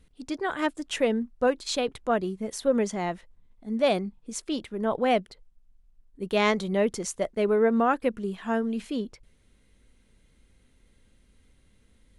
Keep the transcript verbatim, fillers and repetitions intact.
He did not have the trim, boat-shaped body that swimmers have, and then his feet were not webbed. The gander noticed that they were remarkably homely feet.